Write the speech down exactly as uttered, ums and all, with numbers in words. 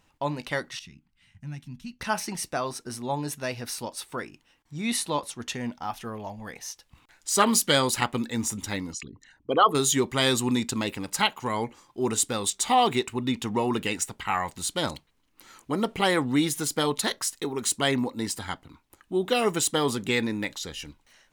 on the character sheet, and they can keep casting spells as long as they have slots free. Use slots return after a long rest. Some spells happen instantaneously, but others your players will need to make an attack roll, or the spell's target will need to roll against the power of the spell. When the player reads the spell text, it will explain what needs to happen. We'll go over spells again in next session.